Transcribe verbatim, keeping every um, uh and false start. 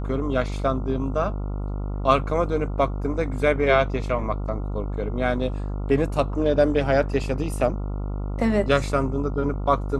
korkuyorum. Yaşlandığımda arkama dönüp baktığımda güzel bir hayat yaşamamaktan korkuyorum. Yani beni tatmin eden bir hayat yaşadıysam Evet. yaşlandığımda dönüp baktığımda